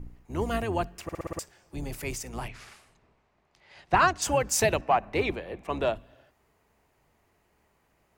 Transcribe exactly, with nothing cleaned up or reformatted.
no matter what threats we may face in life. That's what set apart David from the